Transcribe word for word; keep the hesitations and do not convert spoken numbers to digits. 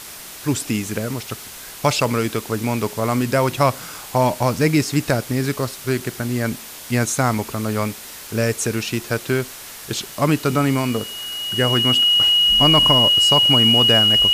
plusz tízre, most csak hasamra ütök, vagy mondok valamit, de hogyha ha az egész vitát nézzük, az tulajdonképpen ilyen, ilyen számokra nagyon leegyszerűsíthető, és amit a Dani mondott, ugye, hogy most annak a szakmai modellnek a